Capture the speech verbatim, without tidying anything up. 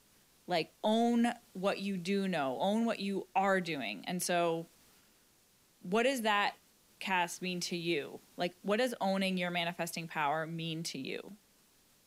Like, own what you do know, own what you are doing. And so what does that, Cass, mean to you? Like, what does owning your manifesting power mean to you?